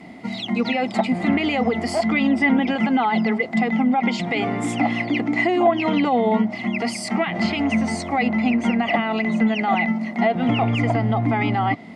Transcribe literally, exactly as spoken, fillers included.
You'll be too familiar with the screams in the middle of the night, the ripped open rubbish bins, the poo on your lawn, the scratchings, the scrapings and the howlings in the night. Urban foxes are not very nice.